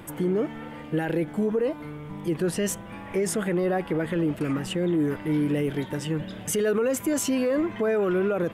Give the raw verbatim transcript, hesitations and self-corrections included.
intestino, la recubre y entonces eso genera que baje la inflamación y, y la irritación. Si las molestias siguen, puede volverlo a retomar